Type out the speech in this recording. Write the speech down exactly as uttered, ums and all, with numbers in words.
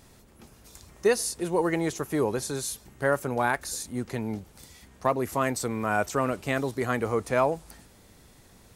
This is what we're going to use for fuel. This is paraffin wax. You can probably find some uh, thrown out candles behind a hotel.